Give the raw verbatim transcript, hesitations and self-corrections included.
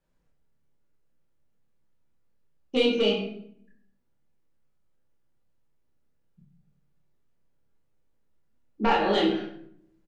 Sim, sim. Bah, não lembro.